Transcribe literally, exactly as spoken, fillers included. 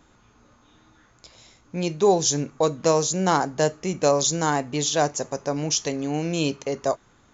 не должен от должна да ты должна обижаться потому что не умеет это okko